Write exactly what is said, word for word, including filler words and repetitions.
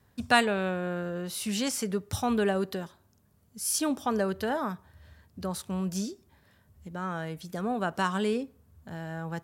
Le principal euh, sujet, c'est de prendre de la hauteur. Si on prend de la hauteur dans ce qu'on dit, eh ben, évidemment, on va parler, euh, on va